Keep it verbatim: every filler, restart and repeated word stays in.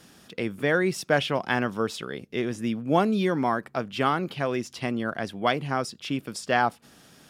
a very special anniversary. It was the one-year mark of John Kelly's tenure as White House Chief of Staff.